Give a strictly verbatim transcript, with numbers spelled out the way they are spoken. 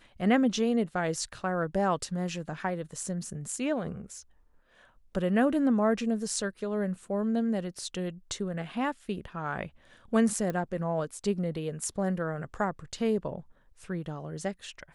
and Emma Jane advised Clara Bell to measure the height of the Simpson ceilings. But a note in the margin of the circular informed them that it stood two and a half feet high when set up in all its dignity and splendor on a proper table, three dollars extra.